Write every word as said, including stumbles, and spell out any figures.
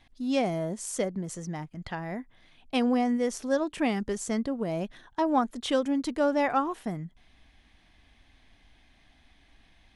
"Yes," said Missus McIntyre, "and when this little tramp is sent away, I want the children to go there often."